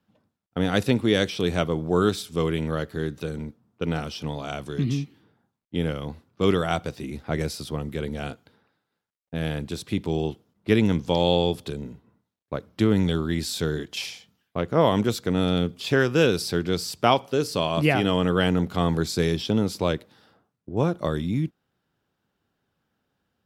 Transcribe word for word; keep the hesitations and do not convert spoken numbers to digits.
I mean, I think we actually have a worse voting record than the national average. Mm-hmm. You know, voter apathy, I guess is what I'm getting at. And just people getting involved and like doing their research. Like, oh, I'm just going to share this or just spout this off, yeah. you know, in a random conversation. And it's like, what are you